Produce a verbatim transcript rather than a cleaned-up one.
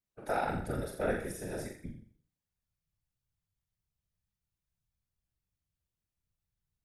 Tanto, no es para que estés así.